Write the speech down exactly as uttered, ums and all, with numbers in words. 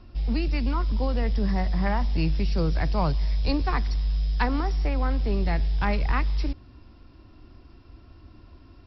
We did not go there to ha harass the officials at all. In fact, I must say one thing, that I actually